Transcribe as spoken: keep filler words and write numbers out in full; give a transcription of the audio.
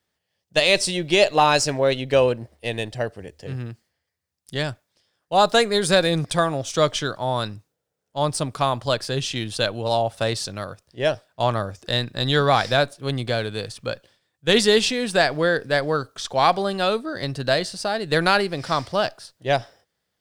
the answer you get lies in where you go and, and interpret it to. Mm-hmm. Yeah. Well, I think there's that internal structure on on some complex issues that we'll all face in Earth. Yeah. On Earth. And and you're right. That's when you go to this. But these issues that we're that we're squabbling over in today's society, they're not even complex. Yeah.